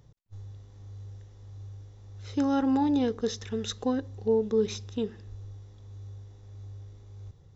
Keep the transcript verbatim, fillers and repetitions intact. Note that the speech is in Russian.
филармония костромской области